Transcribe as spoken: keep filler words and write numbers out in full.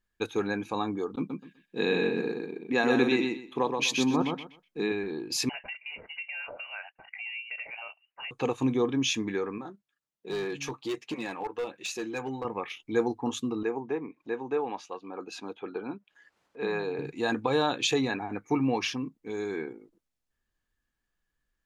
simülatörlerini falan gördüm. Ee, yani, yani öyle bir tur atmışlığım var. Ee, tarafını gördüğüm için biliyorum ben. Ee, çok yetkin yani. Orada işte level'lar var. Level konusunda level değil mi? Level dev olması lazım herhalde simülatörlerinin. Ee, yani bayağı şey yani hani full motion e,